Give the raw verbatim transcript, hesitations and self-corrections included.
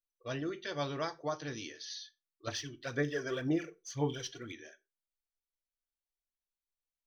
La lluita va durar quatre dies; la ciutadella de l'emir fou destruïda.